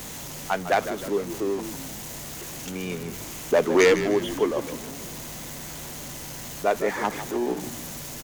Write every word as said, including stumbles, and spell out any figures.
And that is going to mean that where boats pull up, that they have to